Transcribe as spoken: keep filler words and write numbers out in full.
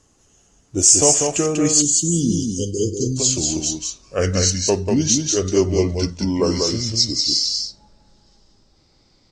The software is free and open source and is published under multiple licenses.